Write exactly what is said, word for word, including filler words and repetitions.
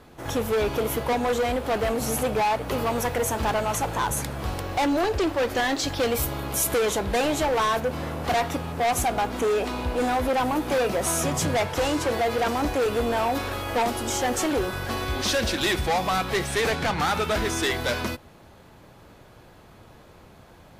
Que vê que ele ficou homogêneo, podemos desligar e vamos acrescentar a nossa taça. É muito importante que ele esteja bem gelado para que possa bater e não virar manteiga. Se estiver quente, ele vai virar manteiga e não ponto de chantilly. O chantilly forma a terceira camada da receita.